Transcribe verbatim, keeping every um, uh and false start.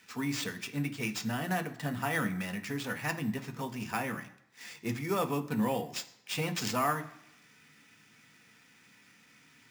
Research indicates nine out of ten hiring managers are having difficulty hiring. If you have open roles, chances are